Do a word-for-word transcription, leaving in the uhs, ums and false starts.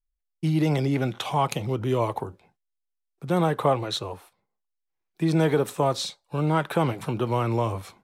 Eating and even talking would be awkward. But then I caught myself. These negative thoughts were not coming from divine love.